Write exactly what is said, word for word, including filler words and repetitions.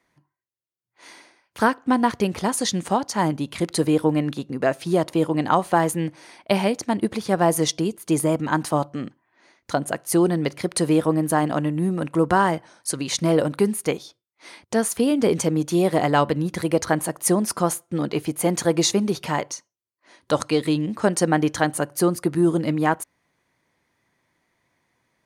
Fragt man nach den klassischen Vorteilen, die Kryptowährungen gegenüber Fiat-Währungen aufweisen, erhält man üblicherweise stets dieselben Antworten. Transaktionen mit Kryptowährungen seien anonym und global, sowie schnell und günstig. Das fehlende Intermediäre erlaube niedrige Transaktionskosten und effizientere Geschwindigkeit. Doch gering konnte man die Transaktionsgebühren im Jahr